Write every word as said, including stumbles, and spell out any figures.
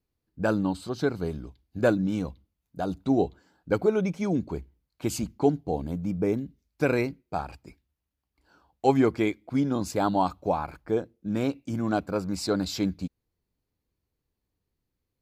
dal nostro cervello, dal mio, dal tuo, da quello di chiunque, che si compone di ben tre parti. Ovvio che qui non siamo a Quark né in una trasmissione scientifica.